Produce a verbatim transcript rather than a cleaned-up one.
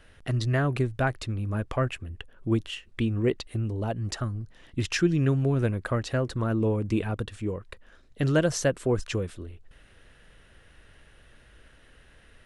And now give back to me my parchment, which, being writ in the Latin tongue, is truly no more than a cartel to my lord the Abbot of York, and let us set forth joyfully.